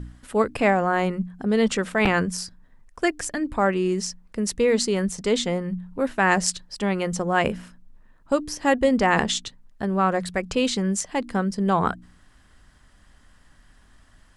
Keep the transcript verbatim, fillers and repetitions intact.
Fort Caroline, a miniature France, cliques and parties, conspiracy and sedition were fast stirring into life. Hopes had been dashed, and wild expectations had come to naught.